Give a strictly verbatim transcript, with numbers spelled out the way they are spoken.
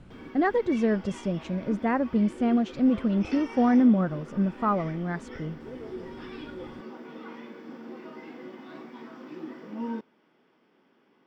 Another deserved distinction is that of being sandwiched in between two foreign immortals in the following recipe.